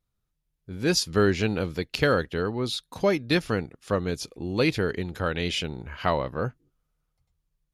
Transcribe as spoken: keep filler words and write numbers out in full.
This version of the character was quite different from its later incarnation, however.